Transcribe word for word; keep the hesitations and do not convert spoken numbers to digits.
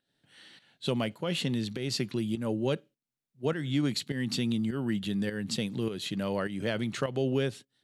So my question is basically, you know, what what are you experiencing in your region there in Saint Louis? You know, are you having trouble with